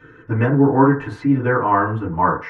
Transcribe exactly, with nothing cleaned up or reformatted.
The men were ordered to seize their arms and march.